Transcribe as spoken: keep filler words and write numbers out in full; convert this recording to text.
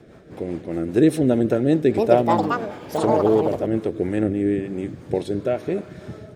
Con, con Andrés fundamentalmente, que estábamos, somos dos departamentos con menos nivel, ni porcentaje,